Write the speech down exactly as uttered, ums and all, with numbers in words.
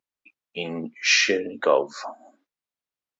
in Chernigov.